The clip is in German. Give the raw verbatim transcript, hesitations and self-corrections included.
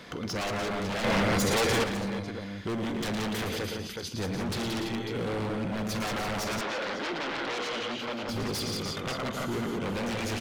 und sagen, das würden die Unternehmen vielleicht der multinationale Konzerne, so dass wir das Plattform führen oder wenn sie diese